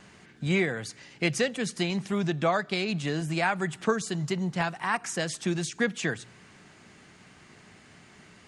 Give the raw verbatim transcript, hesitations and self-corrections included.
years. It's interesting, through the Dark Ages, the average person didn't have access to the Scriptures.